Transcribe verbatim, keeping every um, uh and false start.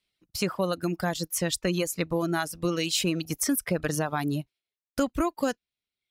Психологам кажется, что если бы у нас было еще и медицинское образование, то проку от